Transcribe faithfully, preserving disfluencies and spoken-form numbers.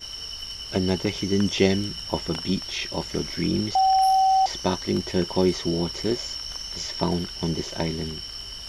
Another hidden gem of a beach of your dreams, sparkling turquoise waters, is found on this island.